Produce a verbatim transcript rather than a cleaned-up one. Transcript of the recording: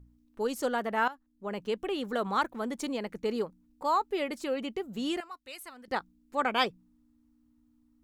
பொய் சொல்லாதடா. உனக்கு எப்படி இவ்ளோ மார்க் வந்துச்சுன்னு எனக்கு தெரியும். காப்பி அடிச்சு எழுதிட்டு வீரமா பேச வந்துட்டான். போடா டேய்.